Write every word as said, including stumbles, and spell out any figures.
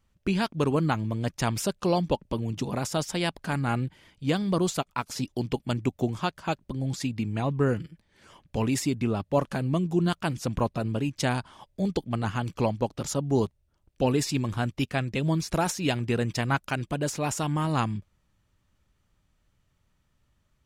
pihak berwenang mengecam sekelompok pengunjuk rasa sayap kanan yang merusak aksi untuk mendukung hak-hak pengungsi di Melbourne. Polisi dilaporkan menggunakan semprotan merica untuk menahan kelompok tersebut. Polisi menghentikan demonstrasi yang direncanakan pada Selasa malam.